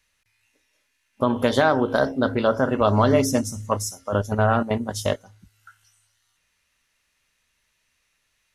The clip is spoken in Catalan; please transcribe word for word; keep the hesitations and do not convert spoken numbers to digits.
Com que ja ha botat, la pilota arriba molla i sense força, però generalment baixeta.